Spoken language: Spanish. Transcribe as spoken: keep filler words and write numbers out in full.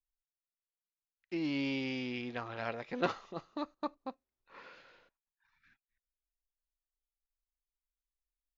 Y no, la verdad que no.